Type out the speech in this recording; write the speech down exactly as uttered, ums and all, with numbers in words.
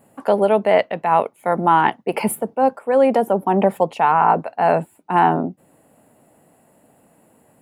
talk a little bit about Vermont, because the book really does a wonderful job of um,